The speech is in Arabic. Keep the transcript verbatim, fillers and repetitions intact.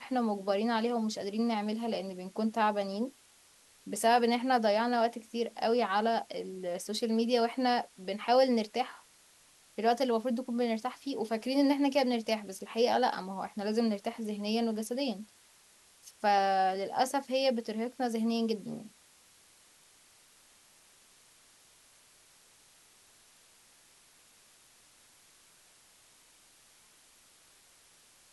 احنا مجبرين عليها ومش قادرين نعملها لان بنكون تعبانين، بسبب ان احنا ضيعنا وقت كتير قوي على السوشيال ميديا، واحنا بنحاول نرتاح في الوقت اللي المفروض نكون بنرتاح فيه، وفاكرين ان احنا كده بنرتاح، بس الحقيقة لا، ما هو احنا لازم نرتاح ذهنيا وجسديا. فللأسف هي بترهقنا ذهنيا جدا يعني.